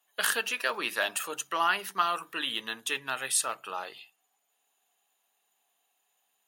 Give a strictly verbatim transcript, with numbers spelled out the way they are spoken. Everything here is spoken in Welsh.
Ychydig a wyddent fod blaidd mawr blin yn dyn ar ei sodlau.